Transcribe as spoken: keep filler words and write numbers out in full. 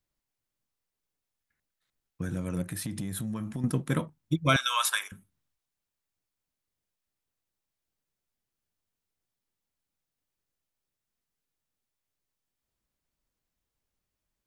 Pues la verdad que sí, tienes un buen punto, pero igual no vas a ir.